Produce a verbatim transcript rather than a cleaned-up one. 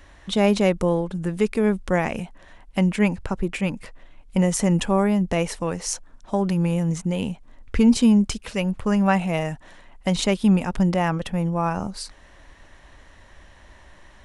J J bawled "The Vicar of Bray" and "Drink, puppy, drink" in a stentorian bass voice, holding me on his knee, pinching, tickling, pulling my hair, and shaking me up and down between whiles.